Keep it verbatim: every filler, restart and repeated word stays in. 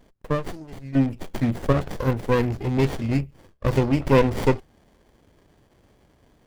Crossing was used to Fuss and Friends initially as a weekend football